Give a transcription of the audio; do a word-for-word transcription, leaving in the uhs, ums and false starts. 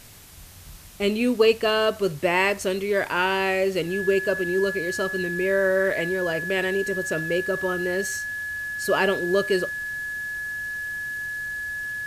and you wake up with bags under your eyes, and you wake up and you look at yourself in the mirror and you're like, man, I need to put some makeup on this so I don't look as